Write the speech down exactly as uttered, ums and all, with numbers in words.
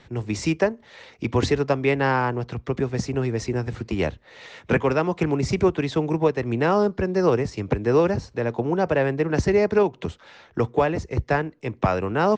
nos visitan y, por cierto, también a nuestros propios vecinos y vecinas de Frutillar. Recordamos que el municipio autorizó a un grupo determinado de emprendedores y emprendedoras de la comuna para vender una serie de productos, los cuales están empadronados